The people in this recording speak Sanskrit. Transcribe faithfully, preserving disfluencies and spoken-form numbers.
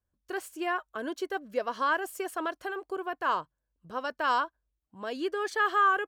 पुत्रस्य अनुचितव्यवहारस्य समर्थनं कुर्वता भवता मयि दोषाः आरोपिताः।